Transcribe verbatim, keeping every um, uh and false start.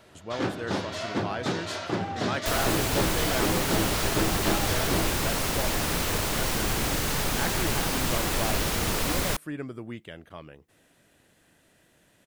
as well as their trusted advisors. In my travels, one thing I will actually happens on Friday. I feel my freedom of the weekend coming.